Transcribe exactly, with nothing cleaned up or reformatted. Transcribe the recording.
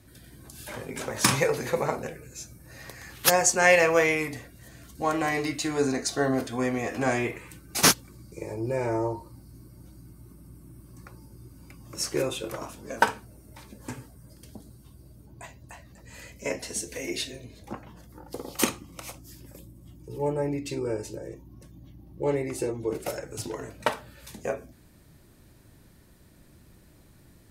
Trying to get my scale to come out. There it is. Last night I weighed one ninety-two as an experiment to weigh me at night. And now the scale shut off again. Anticipation. It was one ninety-two last night. one eighty-seven point five this morning. Yep.